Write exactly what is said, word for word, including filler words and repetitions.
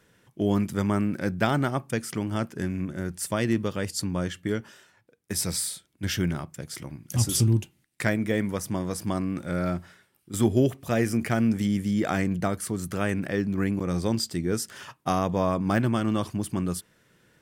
Und wenn man äh, da eine Abwechslung hat, im äh, zwei D-Bereich zum Beispiel, ist das eine schöne Abwechslung. Es Absolut. Ist kein Game, was man, was man äh, so hochpreisen kann wie, wie ein Dark Souls drei, ein Elden Ring oder sonstiges. Aber meiner Meinung nach muss man das